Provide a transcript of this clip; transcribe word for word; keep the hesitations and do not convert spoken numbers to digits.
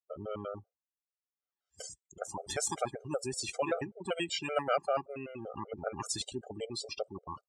Ähm, Erstmal testen, vielleicht mit hundertsechzig vorne hinten unterwegs, schnell am Radfahren, mit einem achtzig Kilo Problem ausstatten gemacht.